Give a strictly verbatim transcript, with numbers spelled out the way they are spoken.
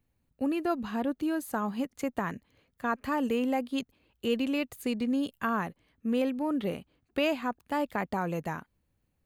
ᱩᱱᱤ ᱫᱚ ᱵᱷᱟᱨᱚᱛᱤᱭᱚ ᱥᱟᱣᱦᱮᱫ ᱪᱮᱛᱟᱱ ᱠᱟᱛᱷᱟ ᱞᱟᱹᱭ ᱞᱟᱹᱜᱤᱫ ᱮᱰᱤᱞᱮᱰ, ᱥᱤᱰᱱᱤ ᱟᱨ ᱢᱮᱞᱵᱳᱨᱱ ᱨᱮ ᱯᱮ ᱦᱟᱯᱛᱟᱭ ᱠᱟᱴᱟᱣ ᱞᱮᱫᱟ ᱾